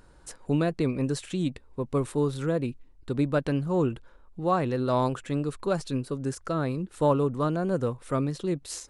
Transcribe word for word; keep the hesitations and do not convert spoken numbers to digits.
who met him in the street were perforce ready to be buttonholed, while a long string of questions of this kind followed one another from his lips.